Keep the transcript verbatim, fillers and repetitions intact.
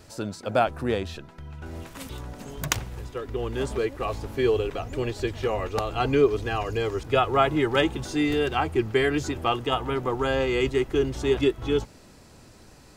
lessons about creation. Start going this way across the field at about twenty-six yards. I, I knew it was now or never. Got right here. Ray could see it. I could barely see it. If I got rid of Ray, A J couldn't see it. Get just